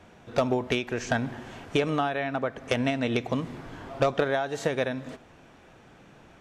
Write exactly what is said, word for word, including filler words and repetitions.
Thampu T Krishnan, M Narayana Bhat, N A Nellikunnu, doctor Rajasekharan,